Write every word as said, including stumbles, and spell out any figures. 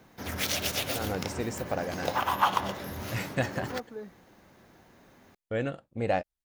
No, no, yo estoy listo para ganar. Bueno, mira,